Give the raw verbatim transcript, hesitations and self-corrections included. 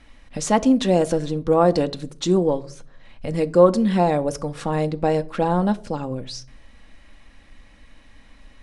Her satin dress was embroidered with jewels, and her golden hair was confined by a crown of flowers.